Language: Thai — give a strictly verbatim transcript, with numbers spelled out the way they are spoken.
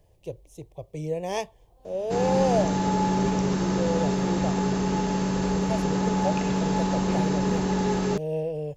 เกือบสิบกว่าปีแล้วนะเออถ้าสมมติคุณพบคุณจะตกใจแบบนี้เออ